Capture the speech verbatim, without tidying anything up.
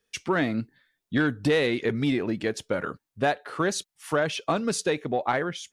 spring, your day immediately gets better. That crisp, fresh, unmistakable Irish